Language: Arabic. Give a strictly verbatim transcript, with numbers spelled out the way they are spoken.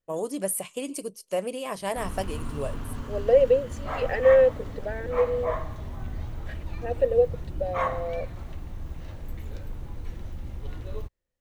عودي بس احكي لي انت كنت بتعملي ايه عشان انا هفاجئك دلوقتي. والله يا بنتي، انا كنت بعمل، عارفه اللي هو كنت ب...